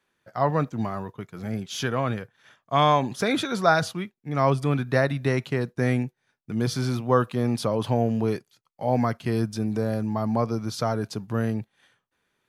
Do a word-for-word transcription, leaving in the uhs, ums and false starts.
I'll run through mine real quick because there ain't shit on here. Um, same shit as last week. You know, I was doing the daddy daycare thing. The missus is working, so I was home with all my kids, and then my mother decided to bring